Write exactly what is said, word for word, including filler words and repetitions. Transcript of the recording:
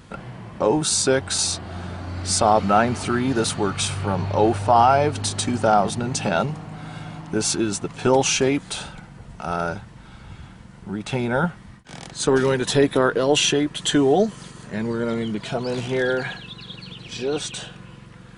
oh six Saab nine three. This works from oh five to two thousand ten. This is the pill-shaped uh, retainer. So we're going to take our L-shaped tool and we're going to come in here just